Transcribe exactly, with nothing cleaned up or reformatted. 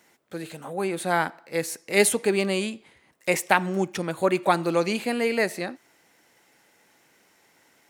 Pues dije, no, güey, o sea, es, eso que viene ahí está mucho mejor. Y cuando lo dije en la iglesia,